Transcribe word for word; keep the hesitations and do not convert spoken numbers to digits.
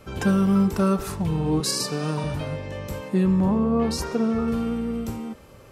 tanta força e mostra